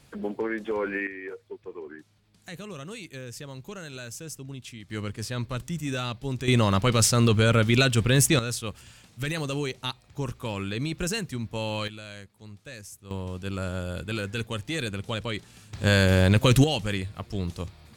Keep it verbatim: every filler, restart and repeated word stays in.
Buon pomeriggio agli ascoltatori. Ecco, allora noi eh, siamo ancora nel sesto municipio, perché siamo partiti da Ponte di Nona, poi passando per Villaggio Prenestino, adesso veniamo da voi a Corcolle. Mi presenti un po' il contesto del, del, del quartiere del quale poi, eh, nel quale tu operi, appunto?